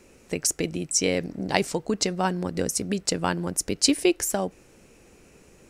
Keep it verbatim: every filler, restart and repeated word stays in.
expediție? Ai făcut ceva în mod deosebit, ceva în mod specific sau